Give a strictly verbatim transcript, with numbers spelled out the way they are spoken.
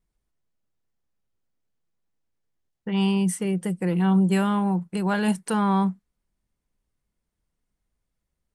Sí, sí, te creo. Yo igual esto.